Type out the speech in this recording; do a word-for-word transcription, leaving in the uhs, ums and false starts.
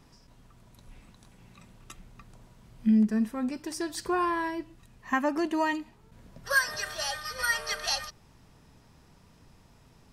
And don't forget to subscribe. Have a good one. Wonder Pet, Wonder Pet.